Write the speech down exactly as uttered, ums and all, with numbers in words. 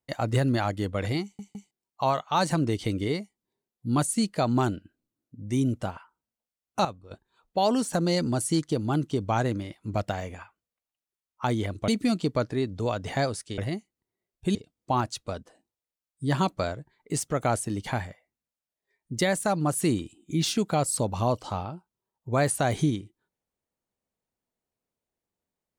अध्ययन में आगे बढ़ें और आज हम देखेंगे मसीह का मन, दीनता। अब पौलुस हमें मसीह के मन के बारे में बताएगा। आइए हम फिलिप्पियों की पत्री दो अध्याय उसके पढ़ें। फिर पांच पद यहाँ पर इस प्रकार से लिखा है, जैसा मसीह यीशु का स्वभाव था वैसा ही